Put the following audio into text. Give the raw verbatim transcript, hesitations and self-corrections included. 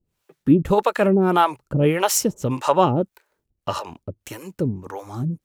पीठोपकरणानां क्रयणस्य सम्भवात् अहम् अत्यन्तं रोमाञ्चितः।